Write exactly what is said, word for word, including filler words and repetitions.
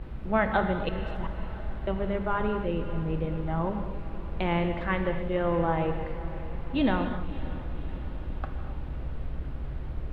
weren't of an age over their body, they and they didn't know, and kind of feel like, you know,